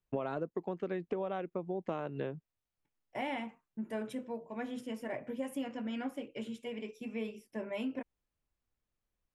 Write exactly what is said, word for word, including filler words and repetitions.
Demorada por conta de ter horário pra voltar, né? É, então, tipo, como a gente tem esse horário. Porque assim, eu também não sei, a gente deveria que ver isso também